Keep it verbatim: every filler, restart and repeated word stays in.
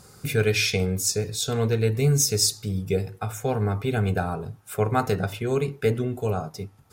Le infiorescenze sono delle dense spighe a forma piramidale formate da fiori peduncolati.